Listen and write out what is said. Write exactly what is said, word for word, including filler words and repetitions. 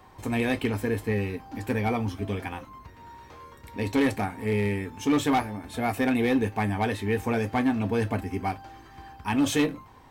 esta Navidad quiero hacer este, este regalo a un suscriptor del canal. La historia está, eh, solo se va, se va a hacer a nivel de España, ¿vale? Si vives fuera de España no puedes participar, a no ser